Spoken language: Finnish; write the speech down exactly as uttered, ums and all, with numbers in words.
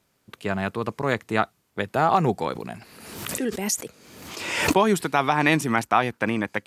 tutkijana ja tuota projektia vetää Anu Koivunen. Ylpeästi. Pohjustetaan vähän ensimmäistä aihetta niin, että